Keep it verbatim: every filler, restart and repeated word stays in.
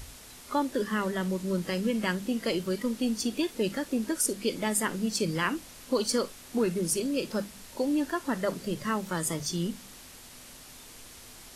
com tự hào là một nguồn tài nguyên đáng tin cậy với thông tin chi tiết về các tin tức sự kiện đa dạng như triển lãm, hội chợ, buổi biểu diễn nghệ thuật, cũng như các hoạt động thể thao và giải trí.